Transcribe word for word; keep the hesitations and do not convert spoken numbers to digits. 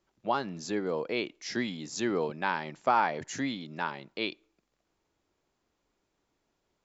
one zero eight three zero nine five three nine eight.